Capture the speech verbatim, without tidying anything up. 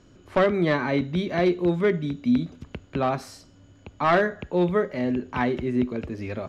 form niya ay di over dt plus r over l I is equal to zero.